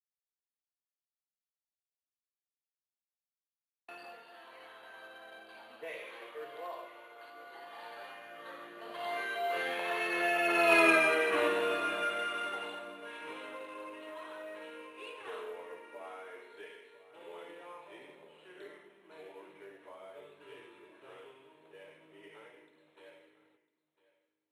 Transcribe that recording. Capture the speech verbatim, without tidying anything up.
Day, first ball.